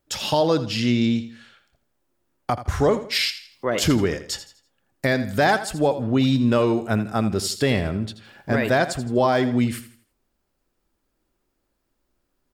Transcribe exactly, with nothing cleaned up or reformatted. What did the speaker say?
approach right. to it. And that's what we know and understand. And right. that's why we